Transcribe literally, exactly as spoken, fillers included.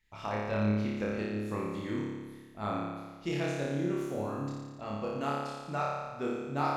hide them, keep them hidden from view. Um, he has them uniformed, um, but not not the not